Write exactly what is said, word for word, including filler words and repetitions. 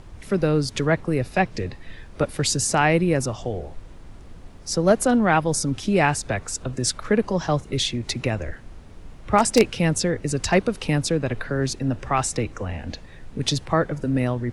for those directly affected, but for society as a whole. So let's unravel some key aspects of this critical health issue together. Prostate cancer is a type of cancer that occurs in the prostate gland, which is part of the male reproductive